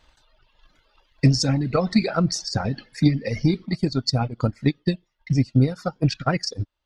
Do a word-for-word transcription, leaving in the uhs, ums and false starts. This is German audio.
In seine dortige Amtszeit fielen erhebliche soziale Konflikte, die sich mehrfach in Streiks entwickelten.